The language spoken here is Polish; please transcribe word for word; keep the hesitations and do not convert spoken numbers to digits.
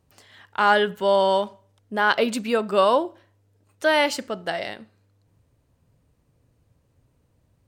albo na H B O Go, to ja się poddaję.